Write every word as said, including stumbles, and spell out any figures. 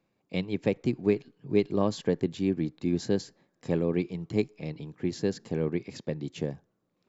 An effective weight weight loss strategy reduces calorie intake and increases calorie expenditure.